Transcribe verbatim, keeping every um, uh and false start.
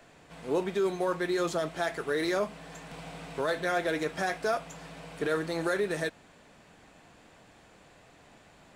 And we'll be doing more videos on Packet Radio. But right now I got to get packed up, get everything ready to head